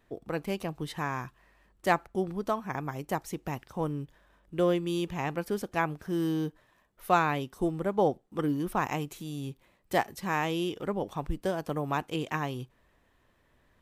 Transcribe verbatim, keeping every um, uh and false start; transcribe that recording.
ประเทศกัมพูชาจับกุมผู้ต้องหาหมายจับสิบแปดคนโดยมีแผนประทุษกรรมคือฝ่ายคุมระบบหรือฝ่าย ไอ ที จะใช้ระบบคอมพิวเตอร์อัตโนมัติ เอ ไอ